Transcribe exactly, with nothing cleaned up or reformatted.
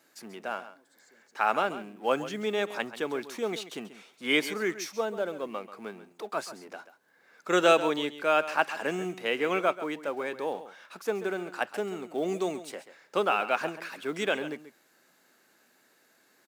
있습니다. 다만 원주민의 관점을 투영시킨 예술을 추구한다는 것만큼은 똑같습니다. 그러다 보니까 다 다른 배경을 갖고 있다고 해도 학생들은 같은 공동체, 더 나아가 한 가족이라는 느낌